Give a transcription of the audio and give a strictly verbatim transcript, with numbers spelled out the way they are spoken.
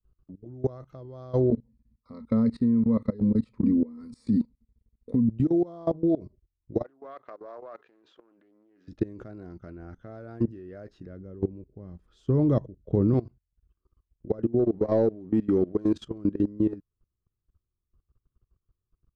waggulu w'akabaawo aka kyenvu akalimu ekituli wansi. Ku ddyo waabwo waliwo akabaawo ak'ensonda ennya ezitenkanankana aka langi eya kiragala omukwafu, so nga ku kkono waliwo obubaawo bubiri obw'ensonda ennya